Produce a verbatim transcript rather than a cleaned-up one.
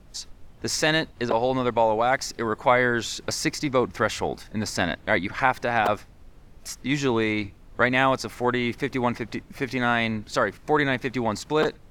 The Senate is a whole nother ball of wax. It requires a sixty vote threshold in the Senate. All right, you have to have, usually, right now it's a forty, fifty-one, fifty, fifty-nine, sorry, forty-nine fifty-one split.